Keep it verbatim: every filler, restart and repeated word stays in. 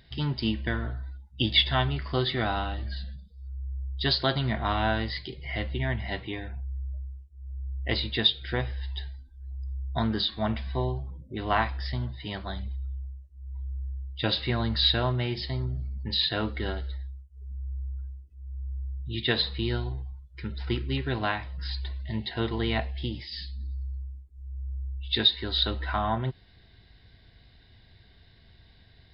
sinking deeper each time you close your eyes, just letting your eyes get heavier and heavier as you just drift on this wonderful, relaxing feeling. Just feeling so amazing and so good. You just feel completely relaxed and totally at peace. You just feel so calm and